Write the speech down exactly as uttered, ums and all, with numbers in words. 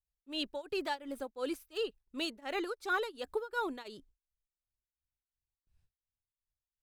మీ పోటీదారులతో పోలిస్తే మీ ధరలు చాలా ఎక్కువగా ఉన్నాయి.